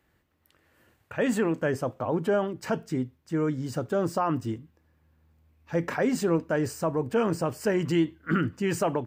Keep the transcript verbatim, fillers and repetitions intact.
啟示錄第十九章七節至到二十章三節，係啟示錄第十六章十四節至十六